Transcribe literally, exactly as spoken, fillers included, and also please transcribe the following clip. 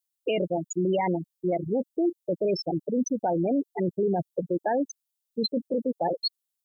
herbes, lianes i arbustos que creixen principalment en climes tropicals i subtropicals.